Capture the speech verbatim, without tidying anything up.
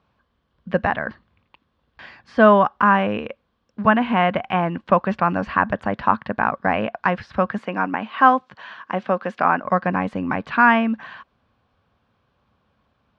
the better. So I went ahead and focused on those habits I talked about, right? I was focusing on my health. I focused on organizing my time.